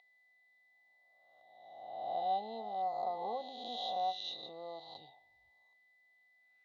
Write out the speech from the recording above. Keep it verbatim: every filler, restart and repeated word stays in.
аниме алкоголики часть четвертый